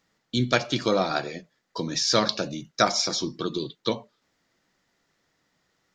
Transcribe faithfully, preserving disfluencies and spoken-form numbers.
In particolare, come sorta di "tassa sul prodotto".